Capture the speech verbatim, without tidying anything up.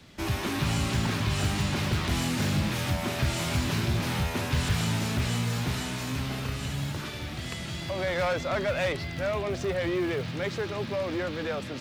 Okay guys, I got eight. Now I want to see how you do. Make sure to upload your videos to